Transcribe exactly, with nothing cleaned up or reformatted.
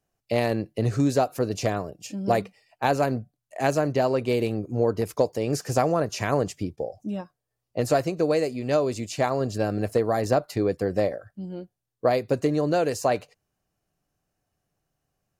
and and who's up for the challenge. Mm-hmm. Like as I'm as I'm delegating more difficult things, because I want to challenge people. Yeah. And so I think the way that you know is you challenge them, and if they rise up to it, they're there. Mm-hmm. Right. But then you'll notice, like,